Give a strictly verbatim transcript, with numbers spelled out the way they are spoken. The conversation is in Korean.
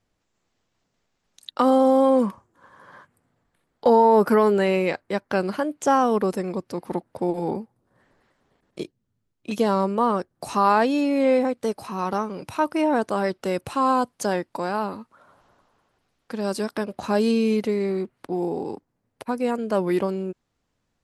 어, 어, 그러네. 약간 한자어로 된 것도 그렇고. 이, 이게 아마 과일 할 때 과랑 파괴하다 할 때 파자일 거야. 그래가지고 약간 과일을 뭐 파괴한다 뭐 이런